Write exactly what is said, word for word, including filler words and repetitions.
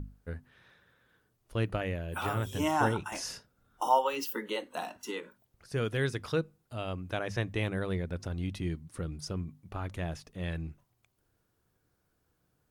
played by uh, Jonathan oh, yeah. Frakes. I always forget that too. So there's a clip um, that I sent Dan earlier that's on YouTube from some podcast, and